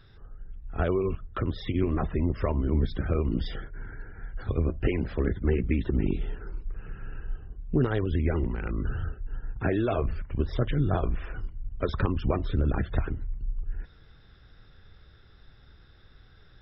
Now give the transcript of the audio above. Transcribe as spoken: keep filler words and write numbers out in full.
I will conceal nothing from you, Mister Holmes, however painful it may be to me. When I was a young man, I loved with such a love as comes once in a lifetime.